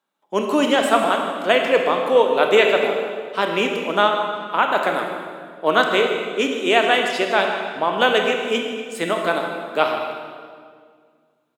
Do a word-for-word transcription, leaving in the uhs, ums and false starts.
ᱩᱱᱠᱩ ᱤᱧᱟᱹᱜ ᱥᱟᱢᱟᱱ ᱯᱷᱞᱟᱭᱤᱴ ᱨᱮ ᱵᱟᱝᱠᱚ ᱞᱟᱫᱮ ᱟᱠᱟᱫᱟ ᱟᱨ ᱱᱤᱛ ᱚᱱᱟ ᱟᱫ ᱟᱠᱟᱱᱟ᱾ ᱚᱱᱟᱛᱮ ᱤᱧ ᱮᱭᱟᱨᱞᱟᱭᱤᱱᱥ ᱪᱮᱛᱟᱱ ᱢᱟᱢᱞᱟ ᱞᱟᱹᱜᱤᱫ ᱤᱧ ᱥᱮᱱᱚᱜ ᱠᱟᱱᱟ᱾ ᱜᱟᱦᱟᱠ